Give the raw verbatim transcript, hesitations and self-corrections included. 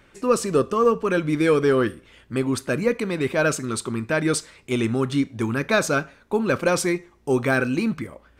Esto ha sido todo por el video de hoy. Me gustaría que me dejaras en los comentarios el emoji de una casa con la frase hogar limpio.